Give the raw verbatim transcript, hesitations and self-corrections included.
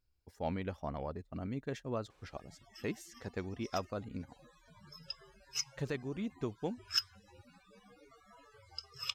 فامیل خانوادتان هم میکشه و از خوشحال است. سیس کتگوری اول اینها. کتگوری دوم